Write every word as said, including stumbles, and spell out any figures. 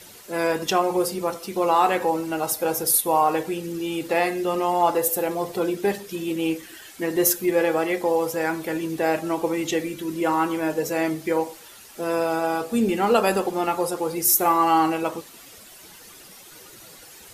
eh, diciamo così, particolare con la sfera sessuale, quindi tendono ad essere molto libertini nel descrivere varie cose anche all'interno, come dicevi tu, di anime, ad esempio. Eh, quindi non la vedo come una cosa così strana nella cultura.